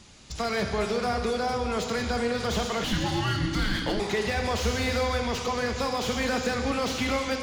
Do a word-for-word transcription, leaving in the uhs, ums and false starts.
Pues dura, dura unos treinta minutos aproximadamente, aunque ya hemos subido, hemos comenzado a subir hace algunos kilómetros.